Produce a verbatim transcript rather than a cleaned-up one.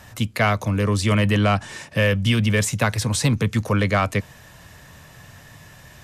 con l'erosione della eh, biodiversità, che sono sempre più collegate.